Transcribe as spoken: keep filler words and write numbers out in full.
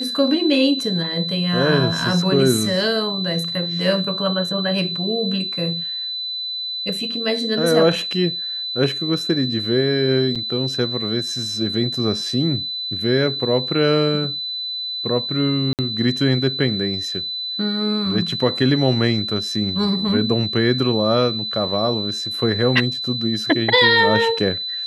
descobrimento, né? Tem É, a, a essas coisas. abolição da escravidão, proclamação da República. Eu fico imaginando É, se eu a... acho que eu acho que eu gostaria de ver, então, se é para ver esses eventos assim, ver a própria próprio grito de independência. Ver Hum, tipo aquele momento assim, ver uhum. Dom Pedro lá no cavalo, ver se foi realmente tudo isso que a gente acha que é.